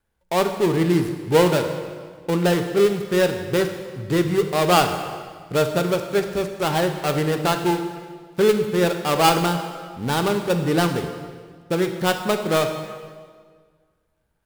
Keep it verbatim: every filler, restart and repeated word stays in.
अर्को release border उनलाई film fair best debut award र सर्वश्रेष्ठ सहायक अभिनेताको फिल्म फेयर अवार्डमा नामाङ्कन दिलाउँदै समीक्षात्मक र